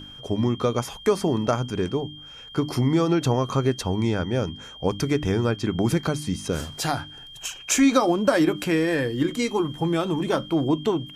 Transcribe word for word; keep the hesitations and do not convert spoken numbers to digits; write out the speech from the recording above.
고물가가 섞여서 온다 하더라도 그 국면을 정확하게 정의하면 어떻게 대응할지를 모색할 수 있어요. 자, 추위가 온다 이렇게 일기예보를 보면 우리가 또 옷도